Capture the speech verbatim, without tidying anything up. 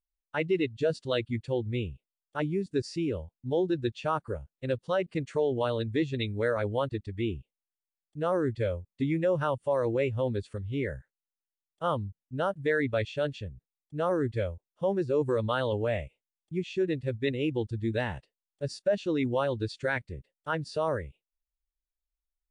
I did it just like you told me. I used the seal, molded the chakra, and applied control while envisioning where I wanted to be. Naruto, do you know how far away home is from here? Um, not very by Shunshin. Naruto, home is over a mile away. You shouldn't have been able to do that. Especially while distracted. I'm sorry.